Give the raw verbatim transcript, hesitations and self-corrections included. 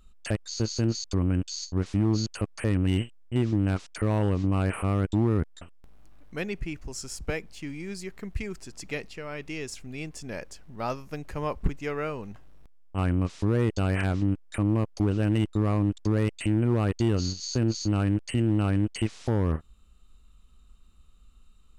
Texas Instruments refused to pay me, even after all of my hard work. Many people suspect you use your computer to get your ideas from the internet, rather than come up with your own. I'm afraid I haven't come up with any groundbreaking new ideas since nineteen ninety-four.